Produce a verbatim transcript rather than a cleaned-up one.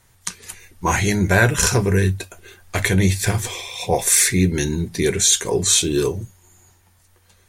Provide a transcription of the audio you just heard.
Mae hi'n ferch hyfryd ac yn eithaf hoffi mynd i'r ysgol Sul.